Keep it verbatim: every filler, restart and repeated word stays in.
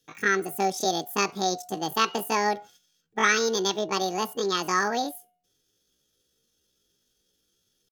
com's associated subpage to this episode. Brian and everybody listening, as always,